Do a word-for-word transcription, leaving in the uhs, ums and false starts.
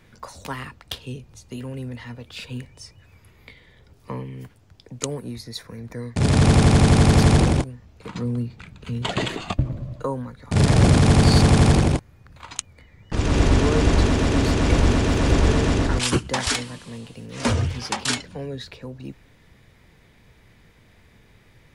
clap kids. They don't even have a chance. Um, don't use this flamethrower. It really is. Oh my god. I would definitely recommend getting this because it can almost kill people.